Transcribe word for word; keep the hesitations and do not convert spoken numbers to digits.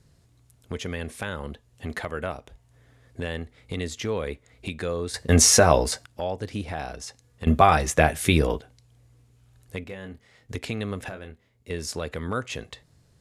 which a man found and covered up. Then, in his joy, he goes and sells all that he has and buys that field. Again, the kingdom of heaven is like a merchant